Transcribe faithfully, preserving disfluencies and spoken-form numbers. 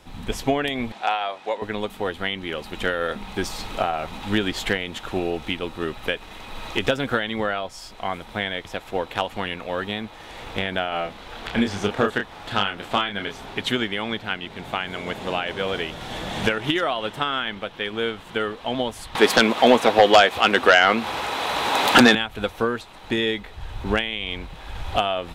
This morning, uh, what we're going to look for is rain beetles, which are this uh, really strange, cool beetle group that it doesn't occur anywhere else on the planet except for California and Oregon. And, uh, and this is the perfect time to find them. It's, it's really the only time you can find them with reliability. They're here all the time, but they live, they're almost, they spend almost their whole life underground. And then after the first big rain of